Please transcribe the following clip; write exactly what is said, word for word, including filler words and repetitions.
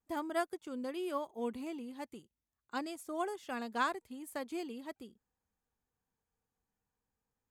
ધમરક ચૂંદડીઓ ઓઢેલી હતી, અને સોળ શણગારથી સજેલી હતી.